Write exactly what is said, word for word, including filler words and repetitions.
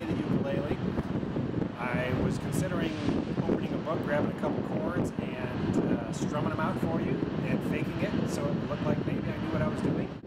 The ukulele. I was considering opening a book, grabbing a couple chords, and uh, strumming them out for you and faking it so it would look like maybe I knew what I was doing.